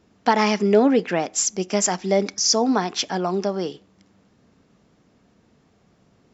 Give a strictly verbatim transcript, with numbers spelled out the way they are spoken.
But I have no regrets because I've learned so much along the way.